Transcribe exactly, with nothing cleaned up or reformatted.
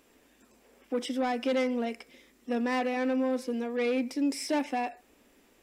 which is why getting like the mad animals and the raids and stuff at